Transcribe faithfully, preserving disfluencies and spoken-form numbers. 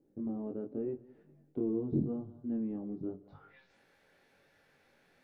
مهارتهای درست را نمی‌آموزند.